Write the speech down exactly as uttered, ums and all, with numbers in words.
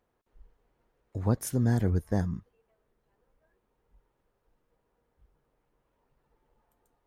What's the matter with them?